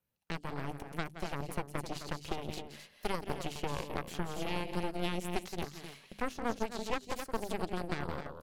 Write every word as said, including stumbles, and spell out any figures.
Adelaide dwa tysiące dwadzieścia pięć, która odbędzie się na przełomie grudnia i stycznia. I proszę nam powiedzieć, jak to wszystko będzie wyglądało.